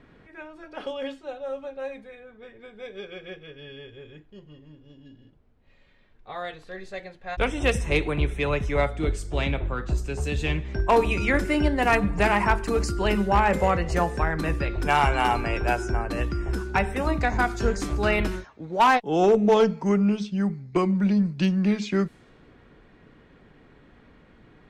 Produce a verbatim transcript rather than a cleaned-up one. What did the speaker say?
three thousand dollars out of an idea. Alright, it's thirty seconds past. Don't you just hate when you feel like you have to explain a purchase decision? Oh, you, you're thinking that I that I have to explain why I bought a Gelfire Mythic. Nah, nah, mate, that's not it. I feel like I have to explain why- Oh my goodness, you bumbling dingus, you're-